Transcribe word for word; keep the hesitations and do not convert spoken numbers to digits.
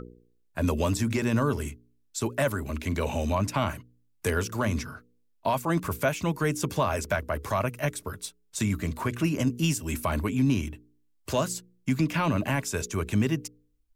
And the ones who get in early so everyone can go home on time. There's Grainger, offering professional-grade supplies backed by product experts so you can quickly and easily find what you need. Plus, you can count on access to a committed team